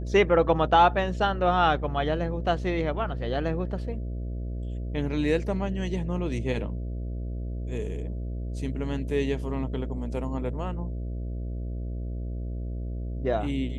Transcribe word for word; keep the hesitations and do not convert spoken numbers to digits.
Sí, pero como estaba pensando, ah, como a ellas les gusta así, dije, bueno, si a ellas les gusta así. En realidad el tamaño ellas no lo dijeron. Eh, simplemente ellas fueron las que le comentaron al hermano. Ya. Y